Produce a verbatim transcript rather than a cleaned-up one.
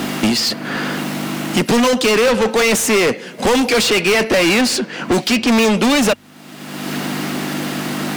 isso. E por não querer, eu vou conhecer como que eu cheguei até isso, o que que me induz a